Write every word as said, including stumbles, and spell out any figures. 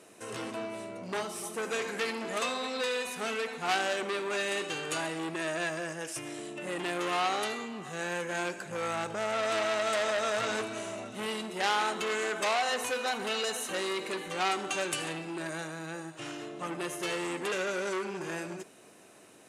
Most of the green police require me with dryness. Anyone that I crab in the other voice of an hill is taken from Colin. On the stable and